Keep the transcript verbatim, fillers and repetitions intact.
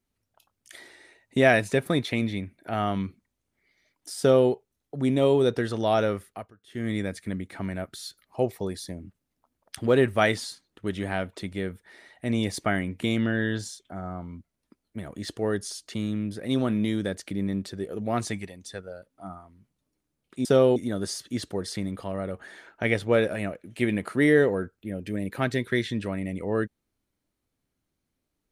Yeah, it's definitely changing. Um, so we know that there's a lot of opportunity that's going to be coming up, s- hopefully soon. What advice would you have to give any aspiring gamers, um, you know, esports teams, anyone new that's getting into the wants to get into the um, so you know this esports scene in Colorado? I guess what you know, giving a career or you know doing any content creation, joining any org.